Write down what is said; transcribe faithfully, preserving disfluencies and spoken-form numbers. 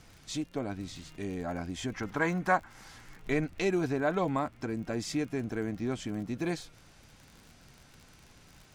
a las, eh, a las dieciocho treinta. En Héroes de la Loma, treinta y siete entre veintidós y veintitrés.